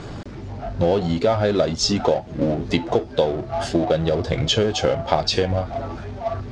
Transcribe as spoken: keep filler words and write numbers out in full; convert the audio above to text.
我而家喺荔枝角蝴蝶谷道附近有停車場泊車嗎？